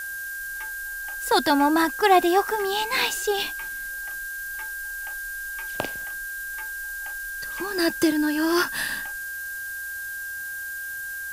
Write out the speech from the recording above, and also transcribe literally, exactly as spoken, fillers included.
外も真っ暗でよく見えないし。どうなってるのよ。